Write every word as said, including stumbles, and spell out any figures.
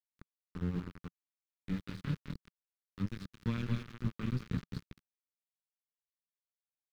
Entonces, ¿cuál, cuál es